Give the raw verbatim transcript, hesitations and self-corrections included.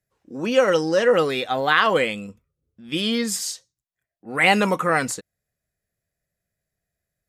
we are literally allowing these random occurrences